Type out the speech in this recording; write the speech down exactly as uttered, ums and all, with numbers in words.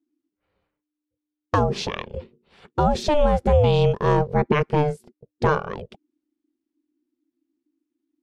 Ocean. Ocean was the name of Rebecca's dog.